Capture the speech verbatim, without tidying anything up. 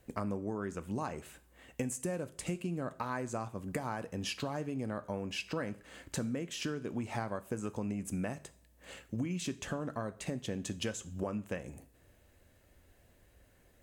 on the worries of life, instead of taking our eyes off of God and striving in our own strength to make sure that we have our physical needs met, we should turn our attention to just one thing: